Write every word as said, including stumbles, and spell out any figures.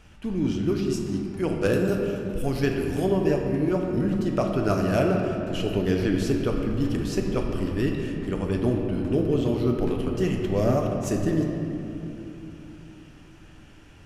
Toulouse Logistique Urbaine, projet de grande envergure, multipartenarial, où sont engagés le secteur public et le secteur privé. Il revêt donc de nombreux enjeux pour notre territoire. C'est émis.